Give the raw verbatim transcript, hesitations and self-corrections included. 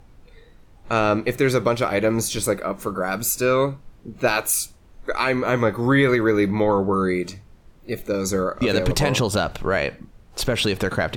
Um, if there's a bunch of items just like up for grabs still, that's I'm I'm like really really more worried if those are available. Yeah, the potential's up, right? Especially if they're crafting